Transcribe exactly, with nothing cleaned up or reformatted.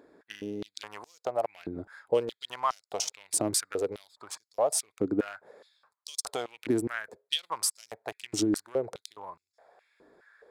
И для него это нормально. Он не понимает то, что он сам себя загнал в ту ситуацию, когда тот, кто его признает первым, станет таким же изгоем, как и он.